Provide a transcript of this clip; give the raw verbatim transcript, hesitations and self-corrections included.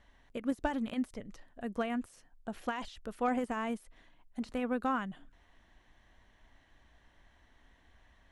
It was but an instant, a glance, a flash before his eyes, and they were gone.